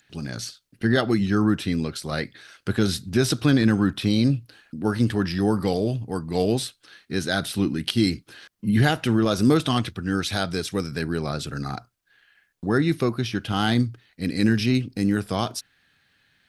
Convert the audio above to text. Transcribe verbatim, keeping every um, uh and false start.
discipline is. Figure out what your routine looks like, because discipline in a routine, working towards your goal or goals, is absolutely key. You have to realize, and most entrepreneurs have this, whether they realize it or not, where you focus your time and energy and your thoughts,